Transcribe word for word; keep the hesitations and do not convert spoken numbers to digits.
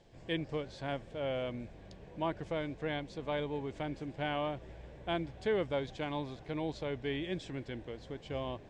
inputs have um, microphone preamps available with phantom power, and two of those channels can also be instrument inputs, which are